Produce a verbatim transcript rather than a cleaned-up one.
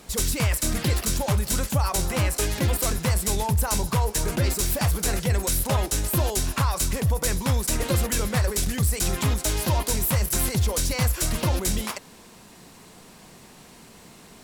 Your chance to get controlled into the tribal dance. People started dancing a long time ago. The bass was fast, but then again it was slow. Soul, house, hip hop and blues. It doesn't really matter which music you use. Start doing sense, this is your chance to go with me.